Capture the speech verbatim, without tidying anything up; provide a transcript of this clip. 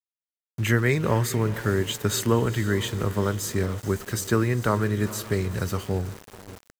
Germain also encouraged the slow integration of Valencia with Castilian-dominated Spain as a whole.